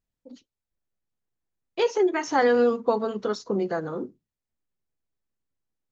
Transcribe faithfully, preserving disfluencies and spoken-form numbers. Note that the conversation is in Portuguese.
Esse aniversário o povo não trouxe comida, não?